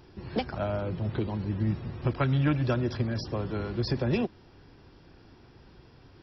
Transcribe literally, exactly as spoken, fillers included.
D'accord. Euh, donc dans le début, à peu près le milieu du dernier trimestre de, de cette année.